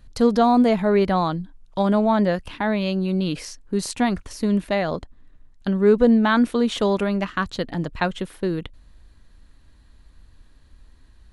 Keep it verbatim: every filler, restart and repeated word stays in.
Till dawn they hurried on, Onawandah carrying Eunice, whose strength soon failed, and Reuben manfully shouldering the hatchet and the pouch of food.